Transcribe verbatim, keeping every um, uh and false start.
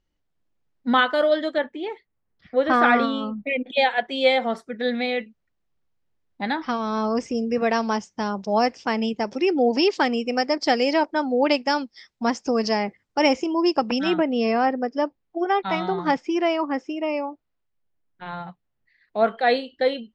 माँ का रोल जो करती है, वो जो साड़ी हाँ पहन के आती है हॉस्पिटल में, है ना। हाँ, वो सीन भी बड़ा मस्त था, बहुत फनी था, पूरी मूवी फनी थी, मतलब चले जाओ अपना मूड एकदम मस्त हो जाए। और ऐसी मूवी कभी नहीं हाँ बनी है यार, मतलब पूरा टाइम तुम हाँ हंसी रहे हो हंसी रहे हो। हाँ। और कई कई